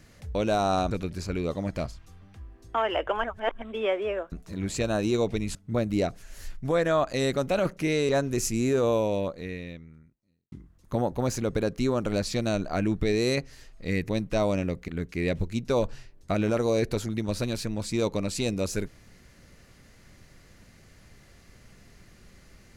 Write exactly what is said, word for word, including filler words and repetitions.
Hola, Toto te saluda, ¿cómo estás? Hola, ¿cómo nos va? Buen día, Diego. Luciana Diego Peniz. Buen día. Bueno, eh, contanos qué han decidido, eh, cómo, cómo es el operativo en relación al, al U P D. Eh, cuenta, bueno, lo que, lo que de a poquito a lo largo de estos últimos años hemos ido conociendo acerca